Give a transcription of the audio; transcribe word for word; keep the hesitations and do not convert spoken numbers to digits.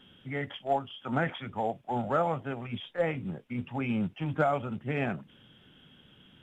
The exports to Mexico were relatively stagnant between two thousand ten